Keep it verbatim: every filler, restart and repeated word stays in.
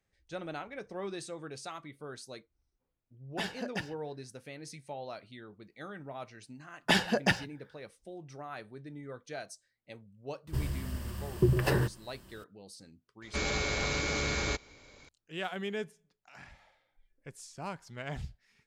Gentlemen, I'm going to throw this over to Soppy first. Like, what in the world is the fantasy fallout here with Aaron Rodgers not even getting to play a full drive with the New York Jets? And what do we do with players like Garrett Wilson? Yeah, I mean, it's it sucks, man.